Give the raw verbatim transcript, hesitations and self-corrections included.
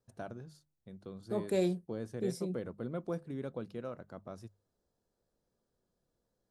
tardes, Ok, entonces puede ser sí, eso, sí. pero, pero él me puede escribir a cualquier hora, capaz si